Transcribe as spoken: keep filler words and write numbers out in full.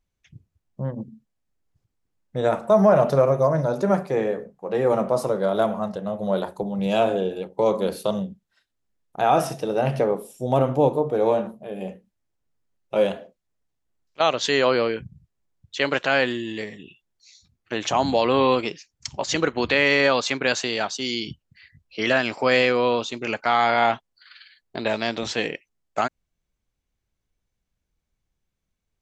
Mm. Mira, están buenos, te lo recomiendo. El tema es que por ahí, bueno, pasa lo que hablábamos antes, ¿no? Como de las comunidades de, de juego que son. A veces te lo tenés que fumar un poco, pero bueno, eh, está bien. Claro, sí, obvio, obvio. Siempre está el, el, el chabón boludo que o siempre putea o siempre hace así gila en el juego, siempre la caga, ¿entendés? Entonces,